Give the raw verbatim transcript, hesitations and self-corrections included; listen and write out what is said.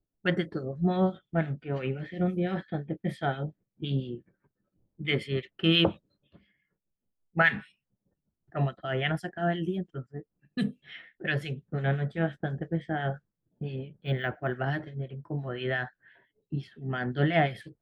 Pues de todos modos, bueno, que hoy va a ser un día bastante pesado y decir que, bueno, como todavía no se acaba el día, entonces, pero sí, una noche bastante pesada, eh, en la cual vas a tener incomodidad y sumándole a eso